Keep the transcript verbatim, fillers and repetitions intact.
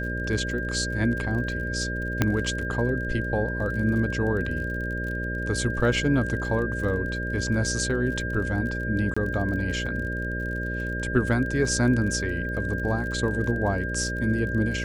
districts, and counties in which the colored people are in the majority. The suppression of the colored vote is necessary to prevent Negro domination. To prevent the ascendancy of the blacks over the whites in the administration